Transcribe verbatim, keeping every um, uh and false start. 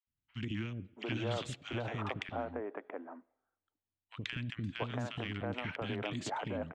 برياب لا يتكلم، وكان تمثالا صغيرا في حدائق